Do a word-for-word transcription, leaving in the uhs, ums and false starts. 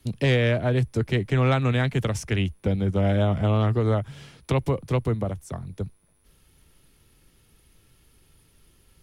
e ha detto che, che non l'hanno neanche trascritta, è una cosa troppo, troppo imbarazzante.